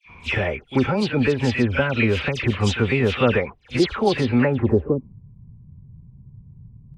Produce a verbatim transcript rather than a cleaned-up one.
Today, with homes and businesses badly affected from severe flooding, this causes major disruption.